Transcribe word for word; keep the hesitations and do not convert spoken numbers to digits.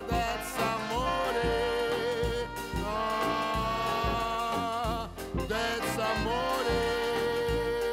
That's amore, ah, that's amore.